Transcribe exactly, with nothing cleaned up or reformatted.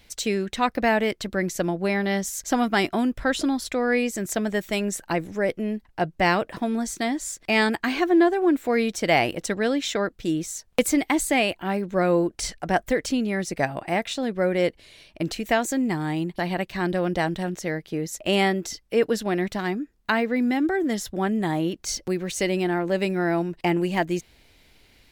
to talk about it, to bring some awareness, some of my own personal stories and some of the things I've written about homelessness. And I have another one for you today. It's a really short piece. It's an essay I wrote about thirteen years ago. I actually wrote it in two thousand nine. I had a condo in downtown Syracuse, and it was wintertime. I remember this one night, we were sitting in our living room, and we had these